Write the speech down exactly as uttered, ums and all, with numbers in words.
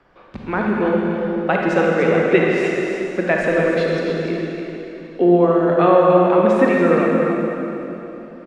My people like to celebrate like this, but that celebration is with you. Or, oh, I'm a city girl.